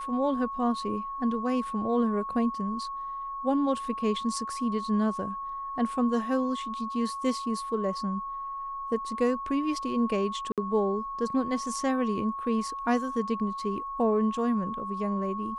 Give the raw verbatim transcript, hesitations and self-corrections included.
from all her party and away from all her acquaintance, one mortification succeeded another, and from the whole she deduced this useful lesson, that to go previously engaged to a ball does not necessarily increase either the dignity or enjoyment of a young lady.